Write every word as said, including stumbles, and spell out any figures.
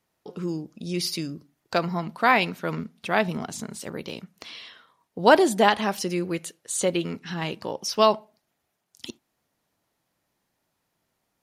who used to come home crying from driving lessons every day. What does that have to do with setting high goals? Well,